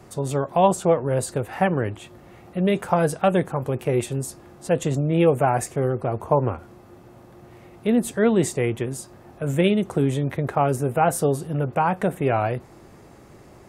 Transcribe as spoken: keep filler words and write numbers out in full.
vessels are also at risk of hemorrhage and may cause other complications such as neovascular glaucoma. In its early stages, a vein occlusion can cause the vessels in the back of the eye